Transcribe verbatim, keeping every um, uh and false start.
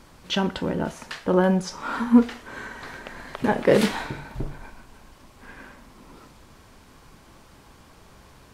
jump toward us. The lens. Not good.